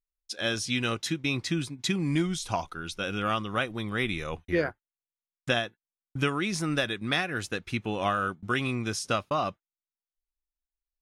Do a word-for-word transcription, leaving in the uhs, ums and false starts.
as you know, two being two two news talkers that are on the right wing radio. Here, yeah. That the reason that it matters that people are bringing this stuff up